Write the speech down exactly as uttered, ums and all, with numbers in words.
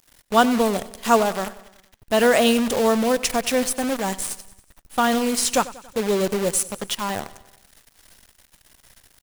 One bullet, however, better aimed or more treacherous than the rest, finally struck the will-o'-the-wisp of a child.